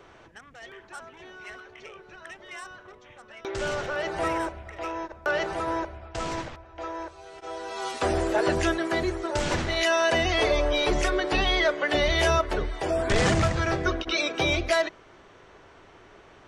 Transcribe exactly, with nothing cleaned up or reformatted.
number अभी व्यस्त है, कृपया कुछ समय सुन मेरी तू यारे की समझे अपने आप मेरे मगर तू की की कर